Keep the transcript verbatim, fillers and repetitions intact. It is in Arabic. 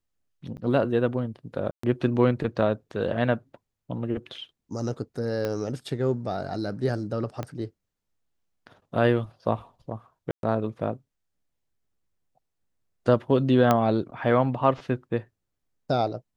لا زيادة بوينت، انت جبت البوينت بتاعت عنب، وما جبتش. ما انا كنت معرفتش اجاوب على اللي قبليها، الدولة بحرف ليه. ايوه صح صح، تعادل فعلا. طب خد دي بقى يا معلم، حيوان بحرف الث. ثعلب.